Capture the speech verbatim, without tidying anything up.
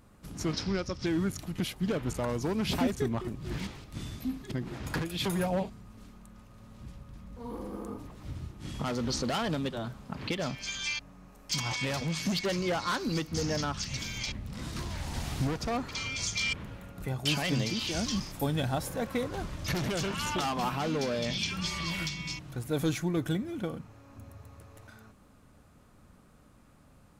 So tun, als ob du übelst gute Spieler bist, aber so eine Scheiße machen. Dann könnte ich schon wieder auch... Also bist du da in der Mitte? Ab geht er. Ach, wer ruft mich denn hier an, mitten in der Nacht? Mutter? Wer ruft denn dich an? Freunde, hast du ja keine? Aber hallo, ey. Was ist der für schwuler Klingelton?